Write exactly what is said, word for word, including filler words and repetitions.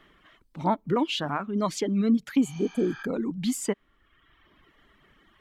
Blanchard, une ancienne monitrice d'été-école au Bicêtre.